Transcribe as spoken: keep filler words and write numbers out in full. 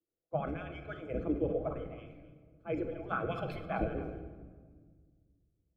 ก่อนหน้านี้ก็ยังเห็นทำตัวปกติดีใครจะไปรู้หล่ะว่าเขาคิดแบบนั้น